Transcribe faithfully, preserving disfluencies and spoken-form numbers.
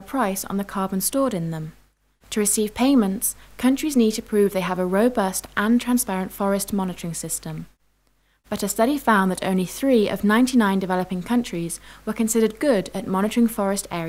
price on the carbon stored in them. To receive payments, countries need to prove they have a robust and transparent forest monitoring system. But a study found that only three of ninety-nine developing countries were considered good at monitoring forest areas.